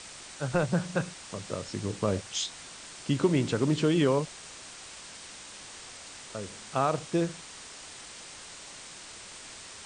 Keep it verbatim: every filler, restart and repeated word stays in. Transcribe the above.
Fantastico, vai. Chi comincia? Comincio io? Vai. Arte,